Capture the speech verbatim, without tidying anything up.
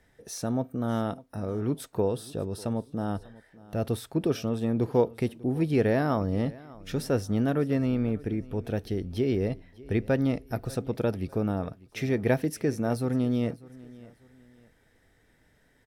samotná ľudskosť alebo samotná táto skutočnosť, jednoducho, keď uvidí reálne, čo sa s nenarodenými pri potrate deje, prípadne ako sa potrat vykonáva. Čiže grafické znázornenie